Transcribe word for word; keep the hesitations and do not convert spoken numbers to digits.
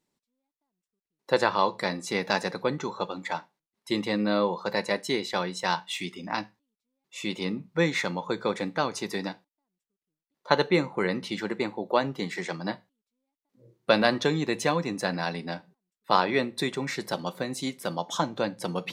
大家好，感谢大家的关注和捧场。今天呢，我和大家介绍一下许霆案。许霆为什么会构成盗窃罪呢？他的辩护人提出的辩护观点是什么呢？本案争议的焦点在哪里呢？法院最终是怎么分析、怎么判断、怎么